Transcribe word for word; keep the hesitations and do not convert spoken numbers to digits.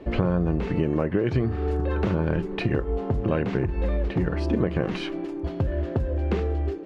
plan and begin migrating uh, to your library, to your Steam account.